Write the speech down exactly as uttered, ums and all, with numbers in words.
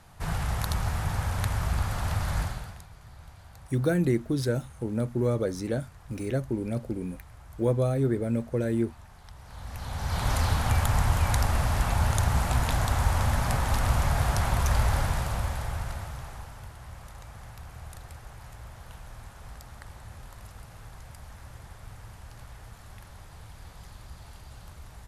Uganda ekuza olunaku lw'abazira ng'era ku lunaku luno wabaayo be banokolayo.